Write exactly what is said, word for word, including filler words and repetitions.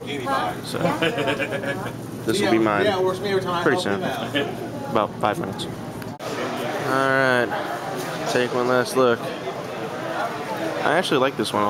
So this will be mine. Yeah, it works me every time. Pretty soon. About five minutes. Alright. Take one last look. I actually like this one.